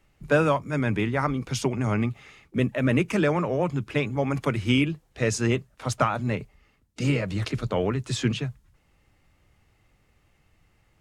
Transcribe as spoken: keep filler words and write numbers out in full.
hvad om, hvad man vil. Jeg har min personlige holdning. Men at man ikke kan lave en overordnet plan, hvor man får det hele passet ind fra starten af, det er virkelig for dårligt, det synes jeg.